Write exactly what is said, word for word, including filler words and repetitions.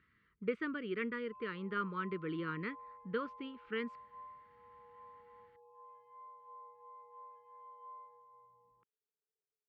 December இரண்டாயிரத்தி ஐந்தாம் ஆண்டு வெளியான தோஸ்தி ஃப்ரெண்ட்ஸ்